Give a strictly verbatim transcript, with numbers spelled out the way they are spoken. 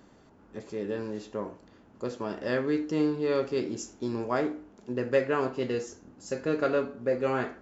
okay then it's wrong cause my everything here okay is in white the background okay the circle colour background right